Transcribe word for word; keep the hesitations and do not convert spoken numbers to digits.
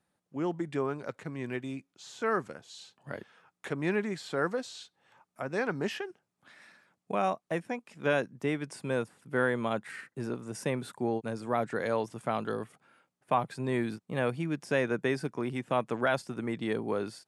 we'll be doing a community service. Right. Community service? Are they on a mission? Well, I think that David Smith very much is of the same school as Roger Ailes, the founder of Fox News. You know, he would say that basically he thought the rest of the media was